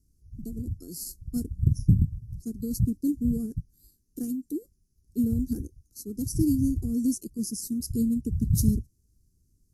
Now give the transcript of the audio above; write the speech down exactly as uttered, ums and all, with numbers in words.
developers or for those people who are trying to learn Hadoop. So that's the reason all these ecosystems came into picture